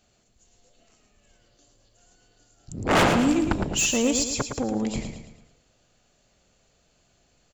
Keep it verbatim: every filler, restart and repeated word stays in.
фильм шесть пуль